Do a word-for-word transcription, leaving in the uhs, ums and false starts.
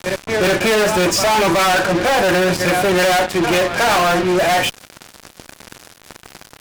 it appears that some of our competitors have figured out to get power, you actually